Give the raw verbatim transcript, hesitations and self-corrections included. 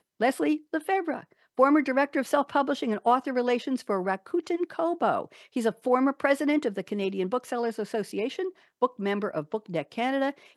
Leslie Lefebvre, former director of self-publishing and author relations for Rakuten Kobo. He's a former president of the Canadian Booksellers Association, book member of Book Deck Canada.